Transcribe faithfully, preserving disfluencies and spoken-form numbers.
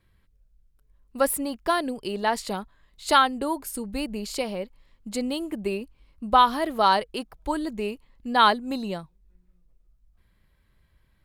ਵਸਨੀਕਾਂ ਨੂੰ ਇਹ ਲਾਸ਼ਾਂ ਸ਼ਾਨਡੋਂਗ ਸੂਬੇ ਦੇ ਸ਼ਹਿਰ ਜਿਨਿੰਗ ਦੇ ਬਾਹਰਵਾਰ ਇੱਕ ਪੁਲ ਦੇ ਨਾਲ ਮਿਲੀਆਂ।